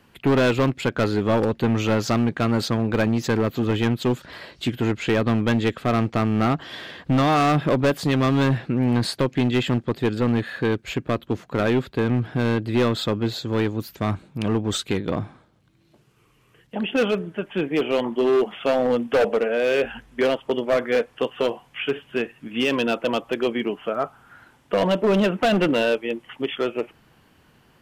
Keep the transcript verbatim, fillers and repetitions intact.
które rząd przekazywał o tym, że zamykane są granice dla cudzoziemców, ci, którzy przyjadą, będzie kwarantanna. No a obecnie mamy sto pięćdziesiąt potwierdzonych przypadków w kraju, w tym dwie osoby z województwa lubuskiego. Ja myślę, że decyzje rządu są dobre, biorąc pod uwagę to, co wszyscy wiemy na temat tego wirusa, to one były niezbędne, więc myślę, że